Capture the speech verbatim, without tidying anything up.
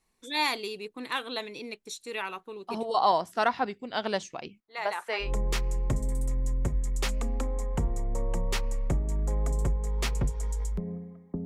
غالي، بيكون أغلى من إنِّك تشتري على طول هو وتدفعي. آه، الصراحة بيكون أغلى شوية، لا، لأ، بس خلّي